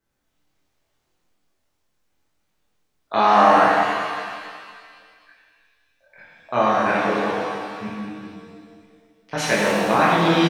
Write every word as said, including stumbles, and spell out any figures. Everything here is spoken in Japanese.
ああ、ああ、なるほど。うん。確かにでも周りに